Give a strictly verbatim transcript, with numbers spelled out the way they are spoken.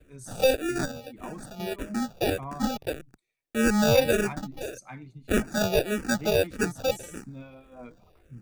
ist die Ausbildung. Ja, ist eigentlich nicht ganz richtig. Das ist eine